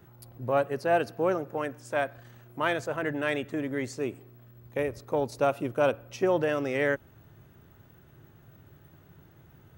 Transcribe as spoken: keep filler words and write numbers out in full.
but it's at its boiling point. It's at minus one hundred ninety-two degrees C. Okay, it's cold stuff. You've got to chill down the air.